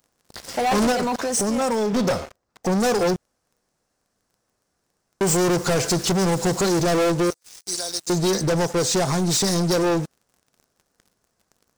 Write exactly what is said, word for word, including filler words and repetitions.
Onlar, demokrasi... onlar oldu da. Onlar oldu. Huzuru kaçtı, kimin hukuka ihlal oldu, ihlal edildi, demokrasiye hangisi engel oldu?